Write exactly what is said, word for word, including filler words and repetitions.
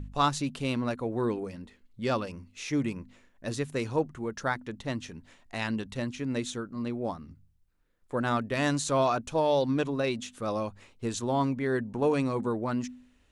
Posse came like a whirlwind, yelling, shooting, as if they hoped to attract attention, and attention they certainly won. For now Dan saw a tall, middle-aged fellow, his long beard blowing over one